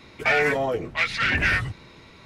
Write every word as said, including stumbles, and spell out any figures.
Hold on. I say again.